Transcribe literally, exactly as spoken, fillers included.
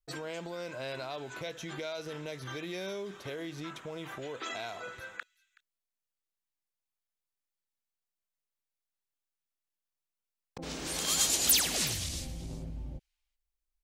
rambling, and I will catch you guys in the next video. Terry Z twenty-four out.